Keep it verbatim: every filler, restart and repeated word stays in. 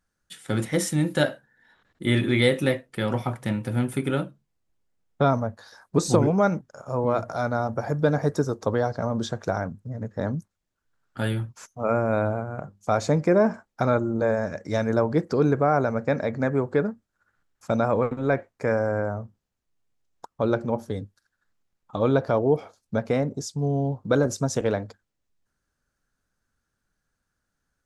فبتحس ان انت رجعت لك روحك تاني، انت فاهم الفكرة؟ فاهمك. بص وب... عموما هو مم. انا بحب انا حته الطبيعه كمان بشكل عام يعني فاهم. ايوه. آه فعشان كده انا ال- يعني لو جيت تقول لي بقى على مكان اجنبي وكده، فانا هقول لك آه هقول لك نروح فين. هقول لك هروح مكان اسمه بلد اسمها سريلانكا.